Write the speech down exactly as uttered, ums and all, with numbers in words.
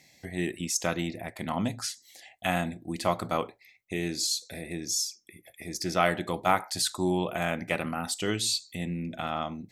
He, he studied economics, and we talk about his his his desire to go back to school and get a master's in um,